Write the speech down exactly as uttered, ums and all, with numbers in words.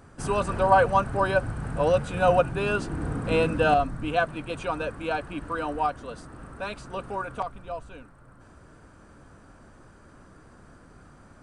this wasn't the right one for you, I'll let you know what it is, and um, be happy to get you on that V I P pre-owned watch list. Thanks. Look forward to talking to y'all soon.